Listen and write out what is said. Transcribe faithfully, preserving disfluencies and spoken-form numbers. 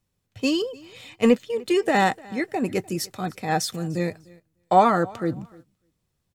P. And if you do that, you're going to get these podcasts when they are